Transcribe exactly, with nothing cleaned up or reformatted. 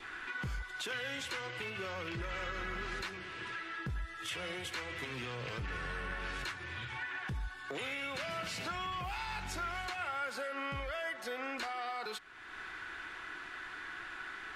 Chain smoking your love, chain smoking your love. We watch the water rise and waiting by the